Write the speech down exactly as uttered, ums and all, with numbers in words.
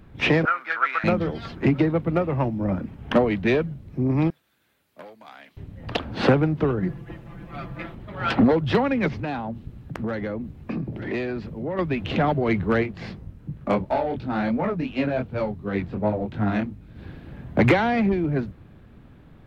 Champ no, gave up another, he gave up another home run. Oh, he did? Mm-hmm. Oh, my. seven three. Well, joining us now, Grego, is one of the Cowboy greats of all time, one of the N F L greats of all time, a guy who has